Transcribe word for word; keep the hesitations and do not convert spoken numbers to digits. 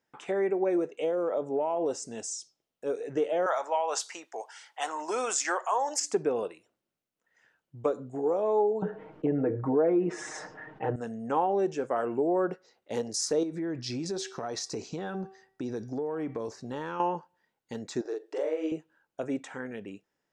carried away with error of lawlessness, uh, the error of lawless people, and lose your own stability, but grow in the grace and the knowledge of our Lord and Savior, Jesus Christ. To him be the glory both now and to the day of eternity.